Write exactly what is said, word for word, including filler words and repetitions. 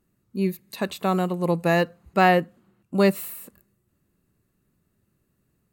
You've touched on it a little bit, but with